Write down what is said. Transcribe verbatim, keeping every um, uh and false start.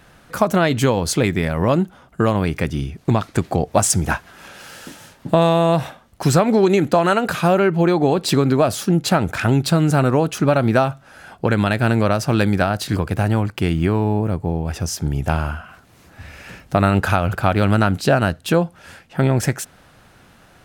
커튼 아이 조 슬레이드의 Run, Runaway까지 음악 듣고 왔습니다. 어, 구삼구구 님, 떠나는 가을을 보려고 직원들과 순창 강천산으로 출발합니다. 오랜만에 가는 거라 설렙니다. 즐겁게 다녀올게요 라고 하셨습니다. 떠나는 가을, 가을이 얼마 남지 않았죠? 형형색